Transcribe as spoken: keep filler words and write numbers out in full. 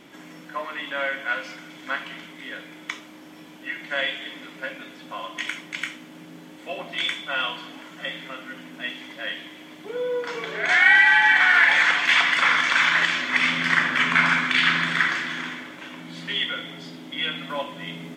commonly known as Mackie-Ian, U K Independence Party, fourteen thousand eight hundred eighty-eight. Stevens, Ian Rodney,